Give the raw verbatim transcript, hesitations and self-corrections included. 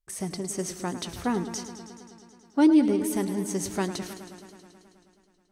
sentences front to front. When you link sentences front to front,